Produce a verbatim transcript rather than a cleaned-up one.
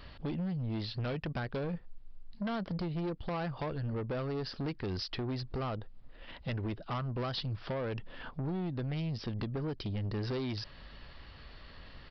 Whitman used no tobacco, neither did he apply hot and rebellious liquors to his blood, and with unblushing forehead wooed the means of debility and disease.